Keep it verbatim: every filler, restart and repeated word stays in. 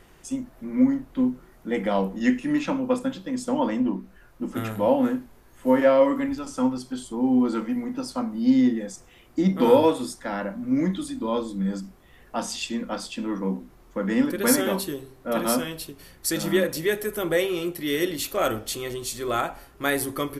Sim, muito legal. E o que me chamou bastante atenção, além do, do futebol, né, foi a organização das pessoas. Eu vi muitas famílias, Hum, idosos, cara, muitos idosos mesmo, assistindo, assistindo o jogo. Foi bem, bem legal. interessante, Aham, interessante. Você devia, aham. devia ter também entre eles, claro, tinha gente de lá, mas o campo,